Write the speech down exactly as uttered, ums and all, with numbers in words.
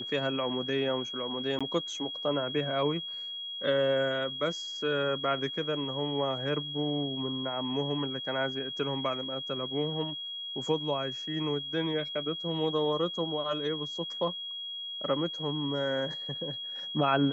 فيها العمودية ومش العمودية، ما كنتش مقتنع بيها قوي. آه بس آه بعد كده ان هم هربوا من عمهم اللي كان عايز يقتلهم بعد ما قتل ابوهم، وفضلوا عايشين والدنيا خدتهم ودورتهم، وقال ايه بالصدفة رمتهم آه مع